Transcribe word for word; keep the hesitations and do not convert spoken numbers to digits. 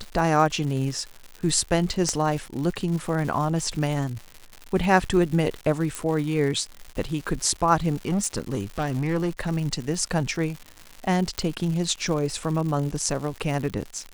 Diogenes, who spent his life looking for an honest man, would have to admit every four years that he could spot him instantly by merely coming to this country and taking his choice from among the several candidates.